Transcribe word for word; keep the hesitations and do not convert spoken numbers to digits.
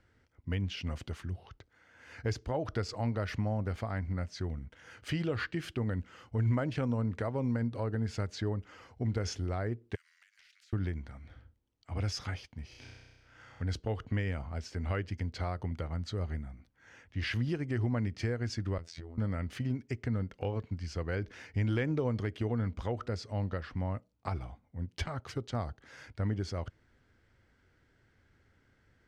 Menschen auf der Flucht. Es braucht das Engagement der Vereinten Nationen, vieler Stiftungen und mancher Non-Government-Organisation, um das Leid der Menschen zu lindern. Aber das reicht nicht. Und es braucht mehr als den heutigen Tag, um daran zu erinnern. Die schwierige humanitäre Situation an vielen Ecken und Orten dieser Welt, in Ländern und Regionen, braucht das Engagement aller und Tag für Tag, damit es auch